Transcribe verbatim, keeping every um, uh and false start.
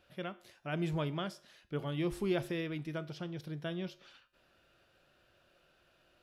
Ahora mismo hay más, pero cuando yo fui hace veintitantos años, treinta años,